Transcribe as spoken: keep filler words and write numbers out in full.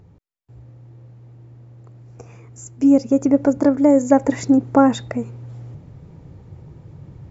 сбер я тебя поздравляю с завтрашней пашкой